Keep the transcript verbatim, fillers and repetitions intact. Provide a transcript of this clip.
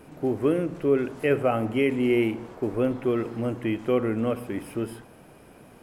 Cuvântul Evangheliei, cuvântul Mântuitorului nostru Iisus